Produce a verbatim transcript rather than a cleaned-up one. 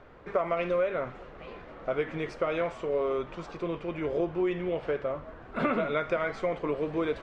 Par Marie-Noël, oui. Avec une expérience sur euh, tout ce qui tourne autour du robot et nous en fait. Hein. L'interaction entre le robot et l'être